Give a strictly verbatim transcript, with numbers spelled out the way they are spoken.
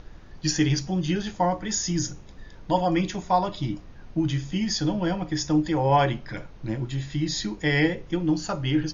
de serem respondidos de forma precisa. Novamente eu falo aqui, o difícil não é uma questão teórica, né? O difícil é eu não saber responder.